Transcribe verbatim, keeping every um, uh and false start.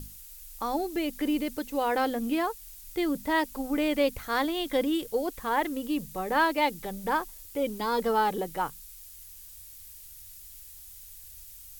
अऊं बेकरी दे पचोआड़ा लंघेआ ते उत्थै कूड़े दे ठालें करी ओह् थाह्‌र मिगी बड़ा गै गंदा ते नागवार लग्गा।